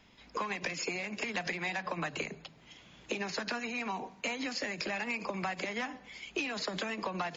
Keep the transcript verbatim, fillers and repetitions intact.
con el presidente y la primera combatiente. Y nosotros dijimos, ellos se declaran en combate allá y nosotros en combate